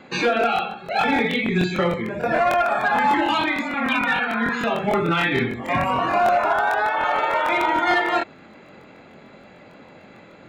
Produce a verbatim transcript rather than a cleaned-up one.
Shut up. I'm going to give you this trophy. Because you obviously need that on yourself more than I do.